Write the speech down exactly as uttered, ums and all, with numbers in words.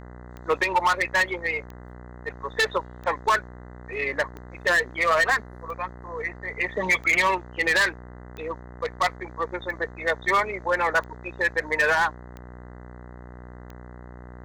no tengo más detalles de, del proceso tal cual eh, la justicia lleva adelante. Por lo tanto, ese, esa es mi opinión general. Eh, fue parte de un proceso de investigación y bueno, la justicia determinará